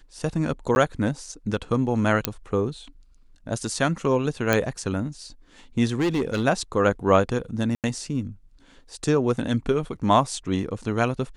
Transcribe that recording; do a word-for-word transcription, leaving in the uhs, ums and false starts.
setting up correctness, that humble merit of prose, as the central literary excellence, he is really a less correct writer than he may seem, still with an imperfect mastery of the relative